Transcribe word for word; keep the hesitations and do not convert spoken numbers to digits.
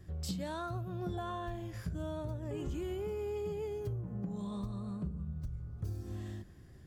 将来何以